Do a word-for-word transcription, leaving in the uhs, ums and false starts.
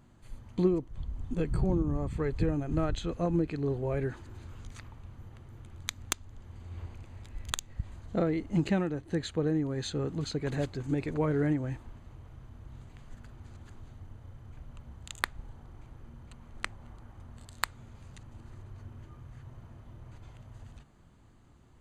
blew up that corner off right there on that notch, so I'll make it a little wider. I encountered a thick spot anyway, so it looks like I'd have to make it wider anyway.